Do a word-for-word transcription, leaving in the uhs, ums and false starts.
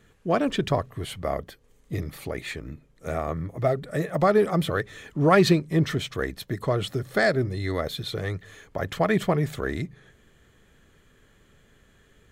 Why don't you talk to us about inflation, um, about, about it, I'm sorry, rising interest rates, because the Fed in the U S is saying by twenty twenty-three,